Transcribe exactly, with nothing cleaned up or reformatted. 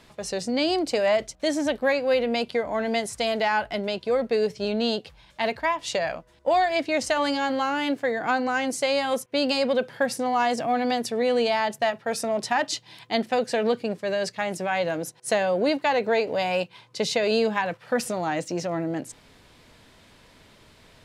officer's name to it. This is a great way to make your ornament stand out and make your booth unique at a craft show. Or if you're selling online for your online sales, being able to personalize ornaments really adds that personal touch, and folks are looking for those kinds of items. So we've got a great way to show you how to personalize these ornaments.